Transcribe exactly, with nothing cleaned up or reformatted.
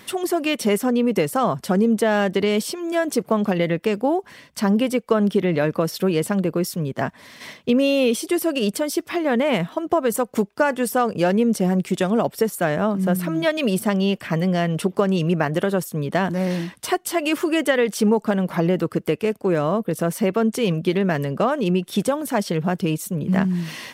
총석의 재선임이 돼서 전임자들의 십 년 집권 관례를 깨고 장기 집권 길을 열 것으로 예상되고 있습니다. 이미 시 주석이 이천십팔 년에 헌법에서 국가주석 연임 제한 규정을 없앴어요. 그래서 음. 삼 년임 이상이 가능한 조건이 이미 만들어졌습니다. 네. 차차기 후계자를 지목하는 관례도 그때 깼고요. 그래서 세 번째 임기를 맡는 건 이미 기정사실화돼 있습니다. 음.